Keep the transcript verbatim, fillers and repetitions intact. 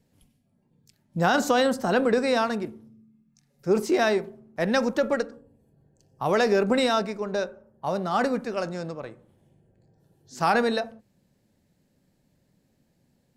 ഞാൻ സ്വയം സ്ഥലം വിടുകയാണെങ്കിൽ തീർച്ചയായും എന്നെ കുറ്റപ്പെടുത്തും. അവളെ ഗർഭിണിയാക്കിക്കൊണ്ട് അവൻ നാട് വിട്ട് കളഞ്ഞു എന്ന് പറയും. സാരമില്ല,